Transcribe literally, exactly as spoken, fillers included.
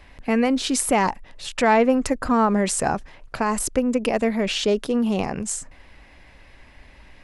And then she sat, striving to calm herself, clasping together her shaking hands.